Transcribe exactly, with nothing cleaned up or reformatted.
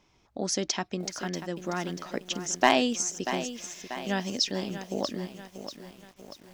Also tap into also kind tap of the writing coaching space, because, space, you know, I think it's really important.